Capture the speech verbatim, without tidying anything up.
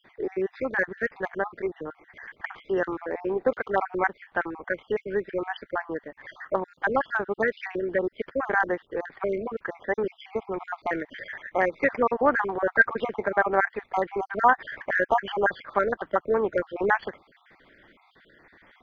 И отсюда обязательно к нам придет. Всем, и не только к нам, маркетам, но ко всем жителям нашей планеты. Вот. А наша задача им дарить тепло и радость своей музыкой, своими чудесными голосами. Всех с Новым годом, как участников народного артиста один и два, также наших фанатов, поклонников и наших